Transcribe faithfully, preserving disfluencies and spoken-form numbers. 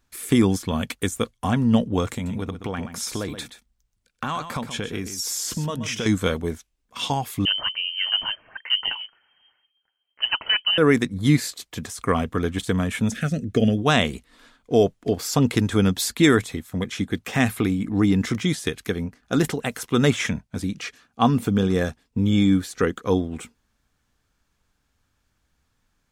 feels like is that I'm not working with a blank slate. Our culture is smudged over with half theory that used to describe religious emotions hasn't gone away or or sunk into an obscurity from which you could carefully reintroduce it, giving a little explanation as each unfamiliar, new stroke old